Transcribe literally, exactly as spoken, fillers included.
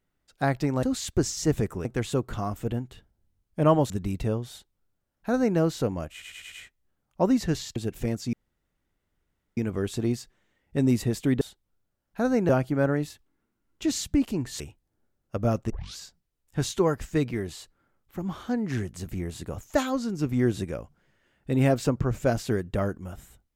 acting like so specifically, like they're so confident, and almost the details. How do they know so much? All these historians at fancy universities in these history, how do they know documentaries? Just speaking about these historic figures from hundreds of years ago, thousands of years ago, and you have some professor at Dartmouth